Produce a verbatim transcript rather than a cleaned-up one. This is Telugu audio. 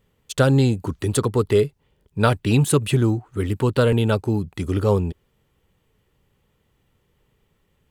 ఇష్టాన్ని గుర్తించకపోతే, నా టీం సభ్యులు వెళ్లిపోతారని నాకు దిగులుగా ఉంది.